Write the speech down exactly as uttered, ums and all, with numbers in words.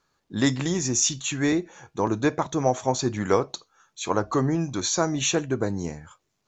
L'église est située dans le département français du Lot, sur la commune de Saint-Michel-de-Bagnières.